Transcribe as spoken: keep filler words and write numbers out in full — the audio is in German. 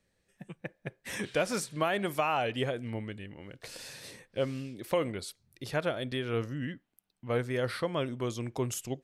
Das ist meine Wahl. Die halten Moment, im Moment. Ähm, Folgendes. Ich hatte ein Déjà-vu, weil wir ja schon mal über so ein Konstrukt